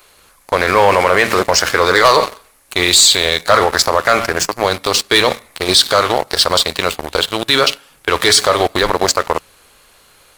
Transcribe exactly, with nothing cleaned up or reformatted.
con el nuevo nombramiento de consejero delegado, que es eh, cargo que está vacante en estos momentos, pero que es cargo, que además tiene las facultades ejecutivas, pero que es cargo cuya propuesta corresponde.